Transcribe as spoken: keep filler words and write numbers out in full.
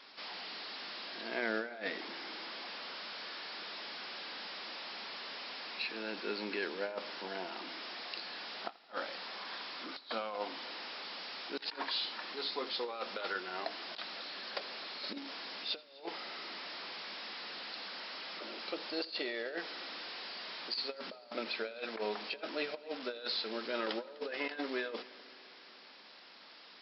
Alright. Make sure that doesn't get wrapped around. Alright. So this looks this looks a lot better now. So I'm going to put this here. This is our bobbin thread. We'll gently hold this and we're going to roll the hand wheel